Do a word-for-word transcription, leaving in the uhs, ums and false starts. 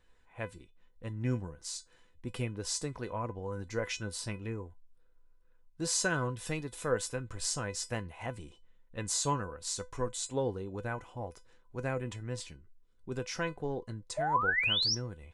heavy, and numerous, became distinctly audible in the direction of Saint Leu. This sound, faint at first, then precise, then heavy, and sonorous, approached slowly, without halt, without intermission, with a tranquil and terrible continuity.